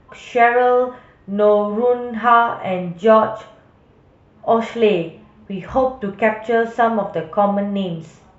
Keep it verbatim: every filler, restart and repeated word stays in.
Cheryl Noronha and George Oehlers. We hope to capture some of the common names.